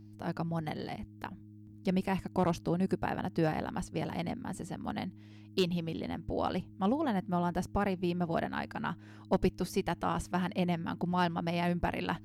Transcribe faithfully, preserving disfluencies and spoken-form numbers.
aika monelle, että ja mikä ehkä korostuu nykypäivänä työelämässä vielä enemmän, se semmoinen inhimillinen puoli. Mä luulen, että me ollaan tässä parin viime vuoden aikana opittu sitä taas vähän enemmän, kun maailma meidän ympärillä